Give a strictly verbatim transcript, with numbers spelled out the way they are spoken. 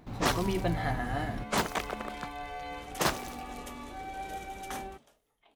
ผมก็มีปัญหา